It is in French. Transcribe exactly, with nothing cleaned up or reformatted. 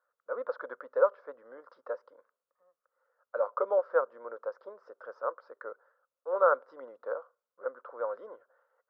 Bah oui, parce que depuis tout à l'heure, tu fais du multitasking. Alors, comment faire du monotasking? C'est très simple, c'est que on a un petit minuteur, on va même le trouver en ligne,